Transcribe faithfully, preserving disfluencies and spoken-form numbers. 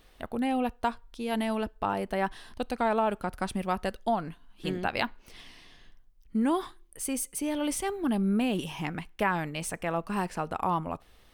joku neuletakki ja neulepaita, ja totta kai laadukkaat kasmirvaatteet on hintavia. Mm. No, siis siellä oli semmoinen mayhem käynnissä kello kahdeksalta aamulla.